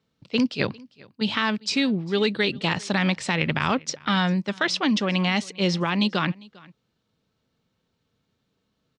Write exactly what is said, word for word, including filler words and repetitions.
Thank you. We have two really great guests that I'm excited about. Um, the first one joining us is Rodney Gon.